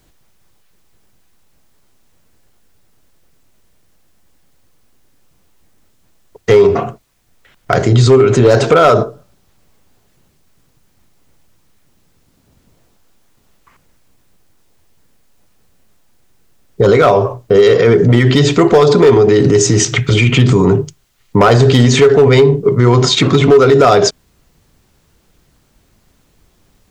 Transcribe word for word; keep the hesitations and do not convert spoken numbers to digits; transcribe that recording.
Tem. Aí tem desouro direto pra. É legal. É, é meio que esse propósito mesmo de- desses tipos de título, né? Mais do que isso, já convém ver outros tipos de modalidades.